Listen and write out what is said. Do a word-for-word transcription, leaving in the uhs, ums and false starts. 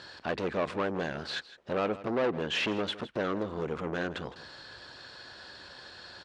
I take off my mask, and out of politeness she must put down the hood of her mantle.